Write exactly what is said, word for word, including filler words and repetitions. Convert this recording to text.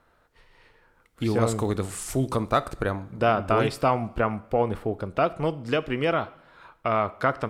И Все... у вас какой-то full контакт прям? Да, бой? То есть там прям полный full контакт. Ну, для примера, как там